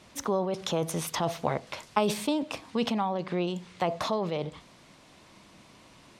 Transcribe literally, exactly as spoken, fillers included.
School with kids is tough work. I think we can all agree that COVID